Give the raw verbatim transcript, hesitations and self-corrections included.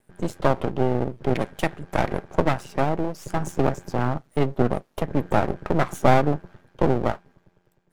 distante de, de la capitale provinciale Saint-Sébastien et de la capitale commerciale Tolosa.